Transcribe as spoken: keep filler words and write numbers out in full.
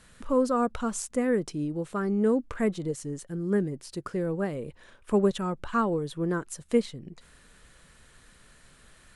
Suppose our posterity will find no prejudices and limits to clear away, for which our powers were not sufficient.